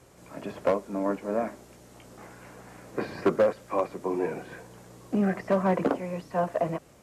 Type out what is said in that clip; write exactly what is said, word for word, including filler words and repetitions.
I just spoke and the words were there. This is the best possible news. You work so hard to cure yourself and...